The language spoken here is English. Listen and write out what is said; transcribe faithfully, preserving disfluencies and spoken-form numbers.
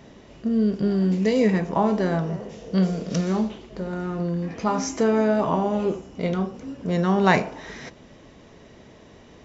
mm mm then you have all the mm you know the cluster all you know you know like